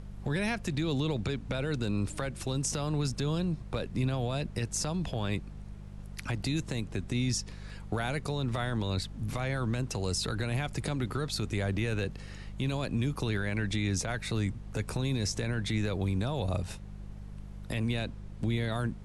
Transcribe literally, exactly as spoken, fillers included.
We're going to have to do a little bit better than Fred Flintstone was doing, but you know what? At some point, I do think that these radical environmentalists, environmentalists are going to have to come to grips with the idea that, you know what, nuclear energy is actually the cleanest energy that we know of. And yet we aren't